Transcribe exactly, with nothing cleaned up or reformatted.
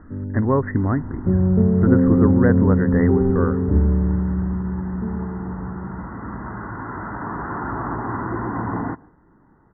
And well she might be, for this was a red-letter day with her.